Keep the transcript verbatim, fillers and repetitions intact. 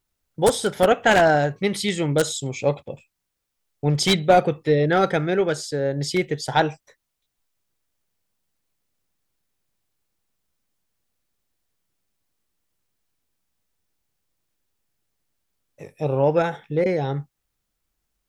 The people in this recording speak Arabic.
بص، اتفرجت على اتنين سيزون بس مش اكتر. ونسيت بقى، كنت ناوي اكمله بس نسيت اتسحلت. الرابع ليه يا عم؟